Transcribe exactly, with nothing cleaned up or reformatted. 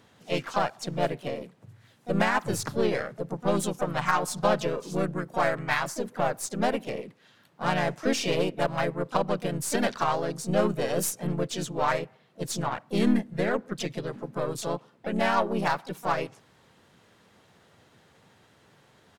a cut to Medicaid. The math is clear. The proposal from the House budget would require massive cuts to Medicaid. And I appreciate that my Republican Senate colleagues know this, and which is why it's not in their particular proposal, but now we have to fight